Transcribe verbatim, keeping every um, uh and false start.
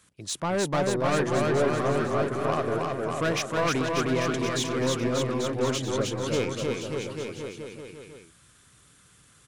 Inspired by the large of the father, fresh parties began to experience the forces of the cage.